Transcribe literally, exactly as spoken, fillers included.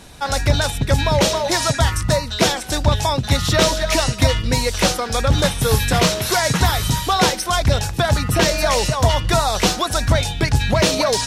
Like an Eskimo, here's a backstage pass to a funky show. Come give me a kiss under the mistletoe. Great night, my life's like a fairy tale. Orca was a great big whale.